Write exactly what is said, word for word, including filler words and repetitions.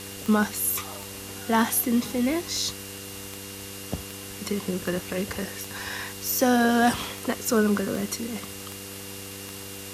must last and finish. I didn't think for the focus. So that's all I'm going to wear today.